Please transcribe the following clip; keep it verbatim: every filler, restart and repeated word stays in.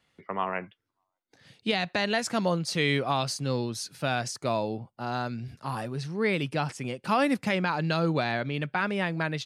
from our end. Yeah, Ben, let's come on to Arsenal's first goal. Um, oh, it was really gutting. It kind of came out of nowhere. I mean, Aubameyang managed